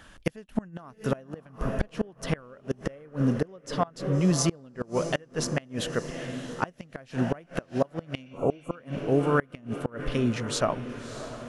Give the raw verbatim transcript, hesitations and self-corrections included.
If it were not that I live in perpetual terror of the day when the dilettante New Zealander will edit this manuscript, I think I should write that lovely name over and over again for a page or so.